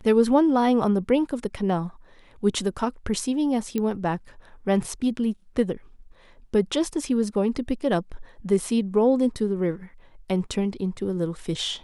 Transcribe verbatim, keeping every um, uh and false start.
There was one lying on the brink of the canal, which the cock, perceiving as he went back, ran speedily thither. But just as he was going to pick it up, the seed rolled into the river, and turned into a little fish.